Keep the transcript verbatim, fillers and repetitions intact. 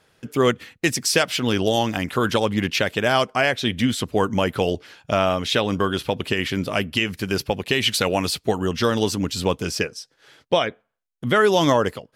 through it. It's exceptionally long. I encourage all of you to check it out. I actually do support Michael um, Shellenberger's publications. I give to this publication because I want to support real journalism, which is what this is. But a very long article.